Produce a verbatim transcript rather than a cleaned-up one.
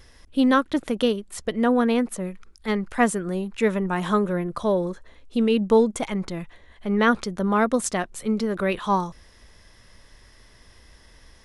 He knocked at the gates, but no one answered, and presently, driven by hunger and cold, he made bold to enter, and mounted the marble steps into the great hall.